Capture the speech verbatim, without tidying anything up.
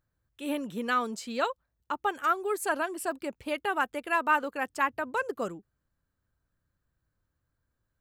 केहन घिनाओन छी यौ। अपन आँगुरसँ रंग सबकेँ फेँटब आ तेकरा बाद ओकरा चाटब बन्द करू।